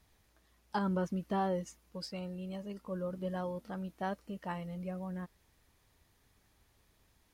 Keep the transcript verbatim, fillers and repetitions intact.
Ambas mitades poseen líneas del color de la otra mitad que caen en diagonal.